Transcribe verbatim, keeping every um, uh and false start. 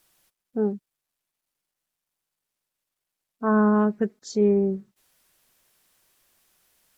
응. 아, 그치.